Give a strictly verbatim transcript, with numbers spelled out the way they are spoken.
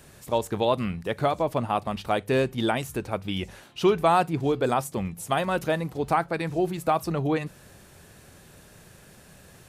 draus geworden. Der Körper von Hartmann streikte, die Leiste tat weh. Schuld war die hohe Belastung. Zweimal Training pro Tag bei den Profis, dazu eine hohe